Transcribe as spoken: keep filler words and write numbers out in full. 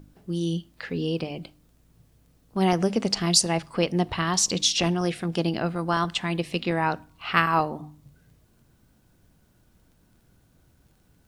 we created. When I look at the times that I've quit in the past, it's generally from getting overwhelmed trying to figure out how.